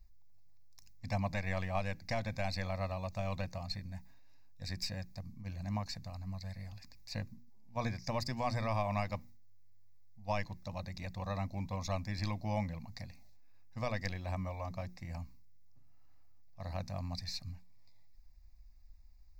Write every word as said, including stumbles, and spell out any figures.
mitä materiaalia käytetään siellä radalla tai otetaan sinne. Ja sitten se, että millä ne maksetaan ne materiaalit. Se, valitettavasti vaan se raha on aika vaikuttava tekijä tuon radan kuntoon saantiin silloin, kun on ongelmakeli. Hyvällä kelillähän me ollaan kaikki ihan parhaita ammatissamme.